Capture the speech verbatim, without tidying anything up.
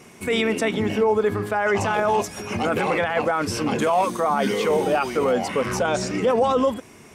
theme and taking you through all the different fairy tales, and I think we're going to head round to some dark rides shortly afterwards. But uh, yeah, what I love